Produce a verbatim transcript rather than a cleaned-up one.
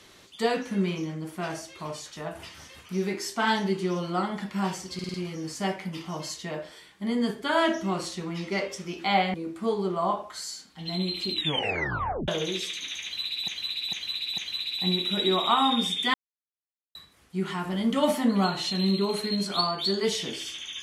dopamine in the first posture. You've expanded your lung capacity in the second posture. And in the third posture, when you get to the end, you pull the locks and then you keep your arms closed. And you put your arms down. You have an endorphin rush, and endorphins are delicious.